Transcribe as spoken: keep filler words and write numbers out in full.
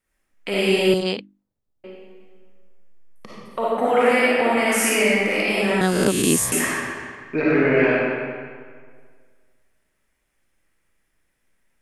eh, ocurre un accidente en una autopista. La primera.